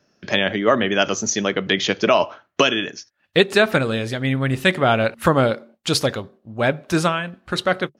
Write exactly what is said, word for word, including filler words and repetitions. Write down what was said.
depending on who you are, maybe that doesn't seem like a big shift at all, but it is. It definitely is. I mean, when you think about it from a just like a web design perspective,